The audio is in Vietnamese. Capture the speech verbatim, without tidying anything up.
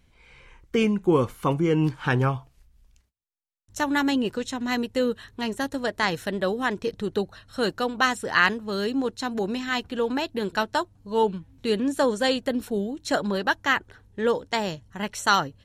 Tin của phóng viên Hà Nho. Trong năm hai nghìn không trăm hai mươi tư, ngành giao thông vận tải phấn đấu hoàn thiện thủ tục khởi công ba dự án với một trăm bốn mươi hai ki lô mét đường cao tốc gồm tuyến Dầu Giây - Tân Phú - Chợ Mới - Bắc Cạn, Lộ Tẻ - Rạch Sỏi,